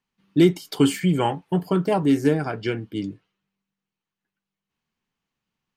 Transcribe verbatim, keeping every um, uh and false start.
Les titres suivants empruntèrent des airs à John Peel.